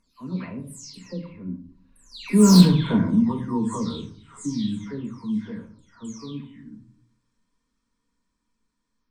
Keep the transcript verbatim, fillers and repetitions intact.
Okay, he said to him, "Do you understand what your brothers, whom you sent from death, have done to you?"